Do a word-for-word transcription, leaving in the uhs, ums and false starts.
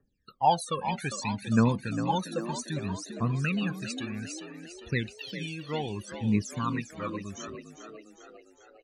Also interesting to note that most of the students, or many of the students, played key roles in the Islamic Revolution.